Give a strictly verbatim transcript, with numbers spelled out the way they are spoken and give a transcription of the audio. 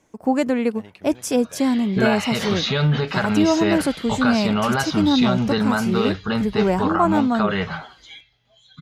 고개 돌리고 엣치 엣치 하는데 사실 라디오 하면서 도중에 뒤치긴 하면 어떡하지? 그리고 왜 한 번 한 번